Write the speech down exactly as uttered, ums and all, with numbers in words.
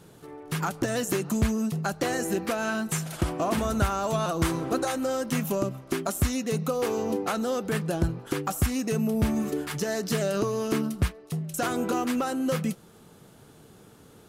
I test the good, I test the bad. I'm on now, but I no give up. I see they go, I no break down. I see they move, J J oh. Sangam man no be.